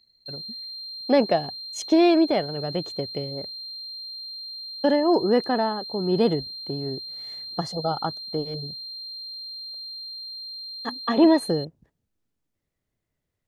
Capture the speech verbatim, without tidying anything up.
だろう。なんか地形みたいなのができてて、それを上からこう見れるっていう場所があって、あ、あります。